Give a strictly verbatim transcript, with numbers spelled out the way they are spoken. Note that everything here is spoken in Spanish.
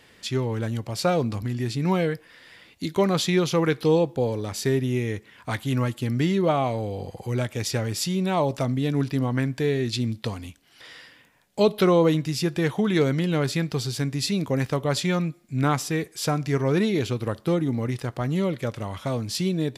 el año pasado, en dos mil diecinueve, y conocido sobre todo por la serie Aquí no hay quien viva o, o La que se avecina, o también últimamente Jim Tony. Otro veintisiete de julio de mil novecientos sesenta y cinco, en esta ocasión nace Santi Rodríguez, otro actor y humorista español que ha trabajado en cine,